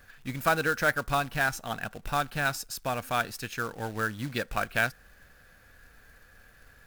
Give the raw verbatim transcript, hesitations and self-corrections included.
You can find the Dirt Tracker podcast on Apple Podcasts, Spotify, Stitcher, or where you get podcasts.